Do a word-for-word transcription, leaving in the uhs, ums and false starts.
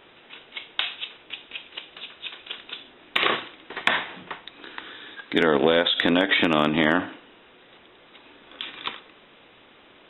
Get our last connection on here.